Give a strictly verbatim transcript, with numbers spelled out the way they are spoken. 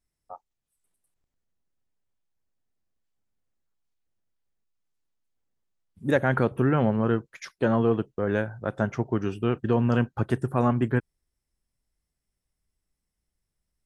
Bir de kanka hatırlıyorum onları küçükken alıyorduk böyle. Zaten çok ucuzdu. Bir de onların paketi falan bir garip.